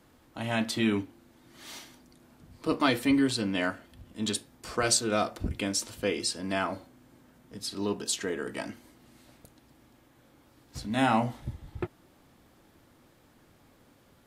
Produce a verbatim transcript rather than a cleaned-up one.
I had to put my fingers in there and just press it up against the face, and now it's a little bit straighter again. So now